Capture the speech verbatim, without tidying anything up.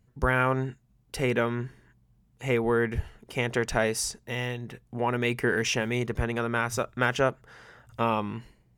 Brown, Tatum, Hayward, Kanter, Tice, and Wanamaker or Shemi, depending on the mass- matchup. Um,